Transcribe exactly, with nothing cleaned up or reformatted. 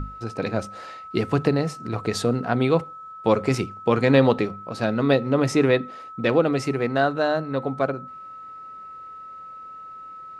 Entonces te alejas. Y después tenés los que son amigos porque sí, porque no hay motivo. O sea, no me, no me sirve, de bueno me sirve nada, no compar-